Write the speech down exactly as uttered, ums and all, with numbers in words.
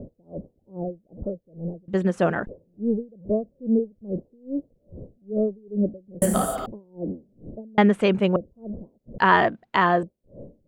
yourself as a person and as a business owner. You read a book, Who Moves My Cheese, you're reading a business book. Um, and then the same thing with podcasts. Uh, as